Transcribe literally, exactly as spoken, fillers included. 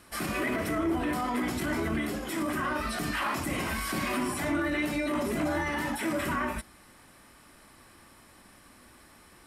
Say my name, you don't feel like I'm too hot.